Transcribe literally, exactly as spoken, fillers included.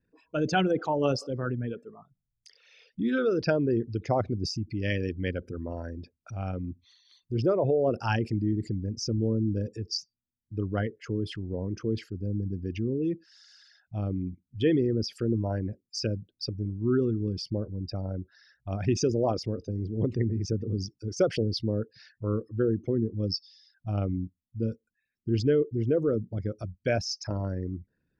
By the time they call us, they've already made up their mind. Usually by the time they, they're talking to the C P A, they've made up their mind. Um, there's not a whole lot I can do to convince someone that it's the right choice or wrong choice for them individually. Um, Jamie Amos, a friend of mine, said something really, really smart one time. Uh, he says a lot of smart things, but one thing that he said that was exceptionally smart or very poignant was um, that there's no, there's never a, like a, a best time